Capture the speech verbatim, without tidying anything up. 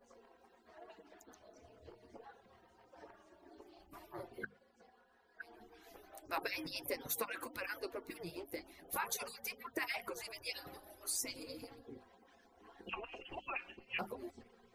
Vabbè, niente, non sto recuperando proprio niente. Faccio l'ultimo tè così vediamo se...